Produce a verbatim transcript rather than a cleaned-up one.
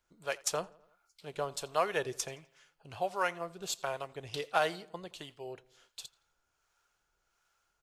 vector. I'm going to go into node editing, and hovering over the span, I'm going to hit A on the keyboard to